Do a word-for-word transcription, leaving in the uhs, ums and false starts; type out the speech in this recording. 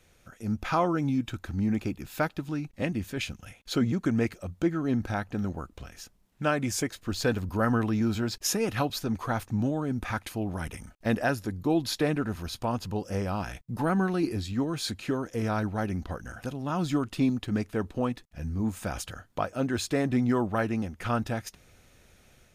empowering you to communicate effectively and efficiently so you can make a bigger impact in the workplace. ninety-six percent of Grammarly users say it helps them craft more impactful writing. And as the gold standard of responsible A I, Grammarly is your secure A I writing partner that allows your team to make their point and move faster by understanding your writing and context